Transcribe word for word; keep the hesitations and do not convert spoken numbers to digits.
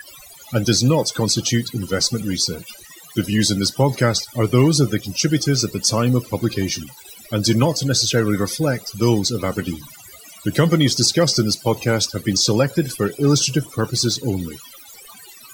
and does not constitute investment research. The views in this podcast are those of the contributors at the time of publication and do not necessarily reflect those of Aberdeen. The companies discussed in this podcast have been selected for illustrative purposes only.